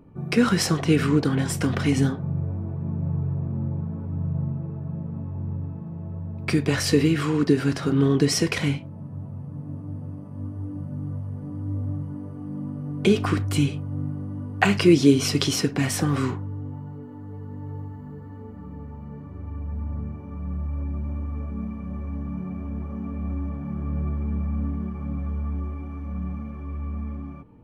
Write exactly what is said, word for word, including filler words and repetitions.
Que ressentez-vous dans l'instant présent? Que percevez-vous de votre monde secret? Écoutez, accueillez ce qui se passe en vous.